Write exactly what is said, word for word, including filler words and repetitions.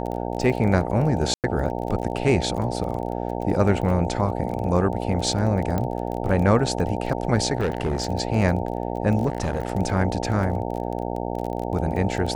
taking not only the cigarette, but the case also. The others went on talking. Loder became silent again, but I noticed that he kept my cigarette case in his hand and looked at it from time to time with an interest